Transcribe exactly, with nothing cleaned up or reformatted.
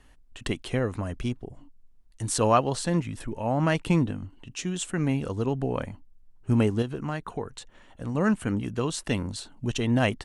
to take care of my people. And so I will send you through all my kingdom to choose for me a little boy, who may live at my court and learn from you those things which a knight